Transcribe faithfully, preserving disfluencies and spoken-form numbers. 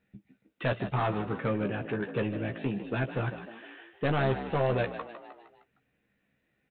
tested positive for COVID after getting the vaccine. So that sucked. Then I saw that